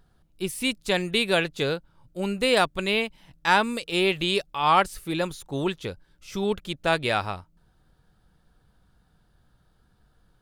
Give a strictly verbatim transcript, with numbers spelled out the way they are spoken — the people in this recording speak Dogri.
इस्सी चंडीगढ़ च उं'दे अपने M A D arts film school च शूट कीता गेआ हा।